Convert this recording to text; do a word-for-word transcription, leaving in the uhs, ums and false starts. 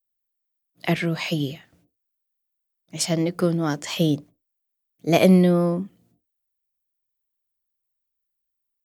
الروحية، عشان نكون واضحين، لأنه